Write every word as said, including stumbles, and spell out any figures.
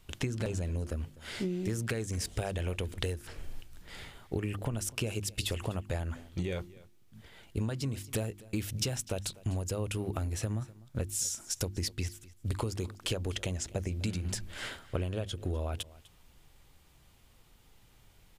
these guys I know them. Mm. These guys inspired a lot of death. Ulikuwa nasikia hate speech walikuwa napeana. Yeah. Imagine if that, if just that mmoja wao tu angesema let's stop this peace because they care about Kenya, but they didn't. Waliendelea tu kuua watu.